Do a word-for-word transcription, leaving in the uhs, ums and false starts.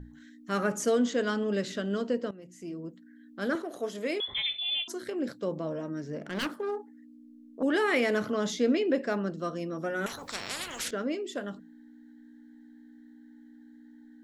הרצון שלנו לשנות את המציאות, אנחנו חושבים צריכים לכתוב בעולם הזה. אנחנו, אולי אנחנו אשמים בכמה דברים, אבל אנחנו כאלה מושלמים שאנחנו